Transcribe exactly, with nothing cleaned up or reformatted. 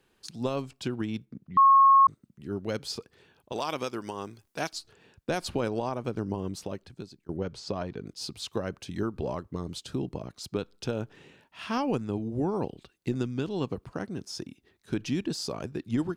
love to read your, your website. A lot of other moms, that's that's why a lot of other moms like to visit your website and subscribe to your blog, Mom's Toolbox. But uh, how in the world, in the middle of a pregnancy, could you decide that you were